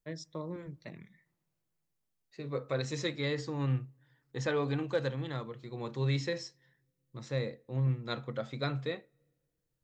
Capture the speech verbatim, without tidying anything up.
Es todo un tema. Sí, pa- pareciese que es un, es algo que nunca termina, porque como tú dices, no sé, un narcotraficante.